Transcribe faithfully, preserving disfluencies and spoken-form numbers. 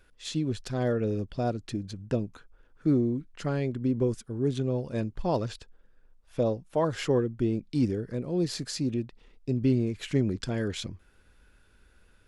She was tired of the platitudes of Dunk, who, trying to be both original and polished, fell far short of being either and only succeeded in being extremely tiresome.